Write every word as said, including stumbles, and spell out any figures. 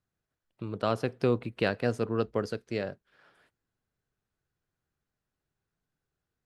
तुम बता सकते हो कि क्या क्या ज़रूरत पड़ सकती है?